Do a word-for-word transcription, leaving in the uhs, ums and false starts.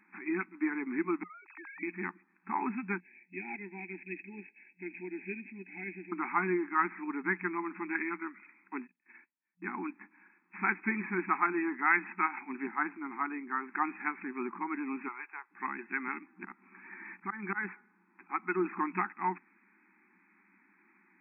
verehrten, der im Himmel steht hier. Tausende Jahre war das nicht los, denn vor der Sintflut heißt es, und der Heilige Geist wurde weggenommen von der Erde. Und ja, und seit Pfingsten ist der Heilige Geist da und wir heißen den Heiligen Geist ganz herzlich willkommen in unserer Mitte. Preis dem Herrn. Ja. Der Heilige Geist hat mit uns Kontakt auf.